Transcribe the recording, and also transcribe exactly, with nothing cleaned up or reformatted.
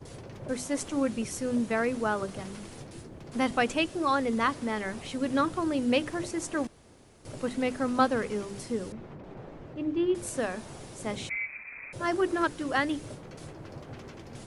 her sister would be soon very well again. That by taking on in that manner, she would not only make her sister, but make her mother ill too. Indeed, sir, says she, I would not do anything.